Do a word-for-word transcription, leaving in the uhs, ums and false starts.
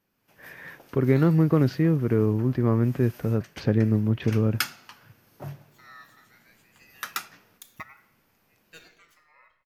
Porque no es muy conocido, pero últimamente está saliendo en muchos lugares. Sí, sí, sí, sí, sí, sí.